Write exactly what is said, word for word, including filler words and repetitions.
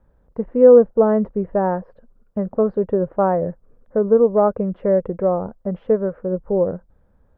to feel if blinds be fast, and closer to the fire, her little rocking chair to draw, and shiver for the poor.